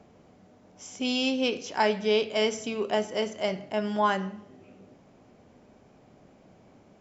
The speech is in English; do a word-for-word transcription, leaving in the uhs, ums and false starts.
C H I J S U S S and M one